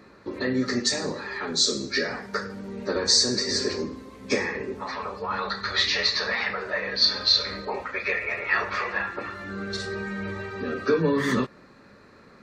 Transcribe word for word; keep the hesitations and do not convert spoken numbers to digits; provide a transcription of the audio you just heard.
And you can tell Handsome Jack that I've sent his little gang off on a wild goose chase to the Himalayas, so he won't be getting any help from them. Now, come on up.